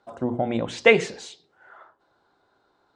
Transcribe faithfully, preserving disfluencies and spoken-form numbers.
through homeostasis.